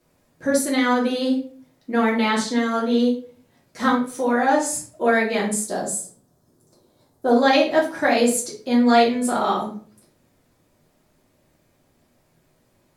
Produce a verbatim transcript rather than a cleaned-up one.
personality nor nationality count for us or against us. The light of Christ enlightens all.